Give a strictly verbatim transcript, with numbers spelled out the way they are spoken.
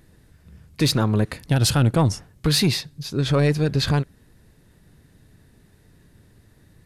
Het is namelijk... Ja, de schuine kant. Precies. Zo heten we de schuine...